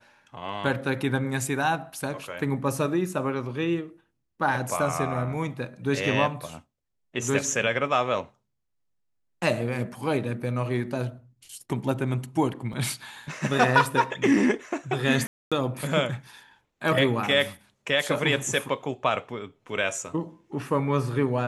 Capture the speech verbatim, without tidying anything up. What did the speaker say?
perto Ah, daqui da minha cidade, percebes? ok. Tenho um passadiço à beira do rio. Pá, a distância não é Epá, muita, dois quilómetros. epá. Isso deve Dois... ser agradável. É, é porreiro, é pena o rio estar completamente porco, mas de resto, é- de resto, é top. É o Quem é, Rio quem Ave. é, quem é que Cha- haveria de ser para culpar por, por essa? O, o famoso Rio Ave.